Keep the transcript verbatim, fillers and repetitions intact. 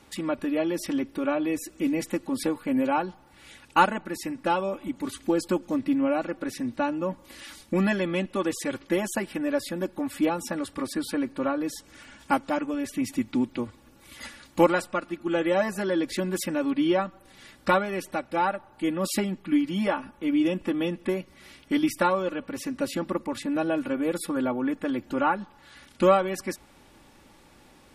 y materiales electorales en este Consejo General, ha representado y, por supuesto, continuará representando un elemento de certeza y generación de confianza en los procesos electorales a cargo de este instituto. Por las particularidades de la elección de senaduría, cabe destacar que no se incluiría, evidentemente, el listado de representación proporcional al reverso de la boleta electoral, toda vez que